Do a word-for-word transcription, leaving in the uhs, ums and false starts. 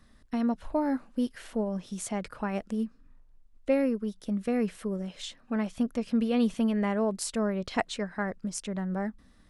"I am a poor, weak fool," he said quietly. "Very weak and very foolish, when I think there can be anything in that old story to touch your heart, Mister Dunbar."